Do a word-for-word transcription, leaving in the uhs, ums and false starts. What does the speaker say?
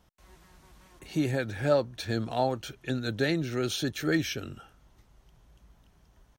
he had helped him out in a dangerous situation.